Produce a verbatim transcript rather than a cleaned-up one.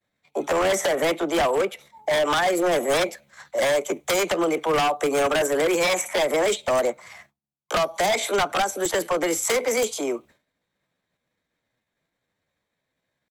Então esse evento, dia oito, é mais um evento é, que tenta manipular a opinião brasileira e reescrevendo a história. Protesto na Praça dos Três Poderes sempre existiu.